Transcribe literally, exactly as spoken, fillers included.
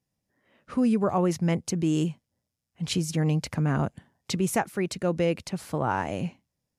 who you were always meant to be, and she's yearning to come out, to be set free, to go big, to fly.